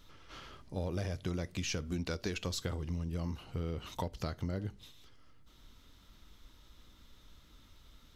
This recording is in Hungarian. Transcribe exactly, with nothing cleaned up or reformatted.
a lehető legkisebb büntetést, azt kell, hogy mondjam, kapták meg.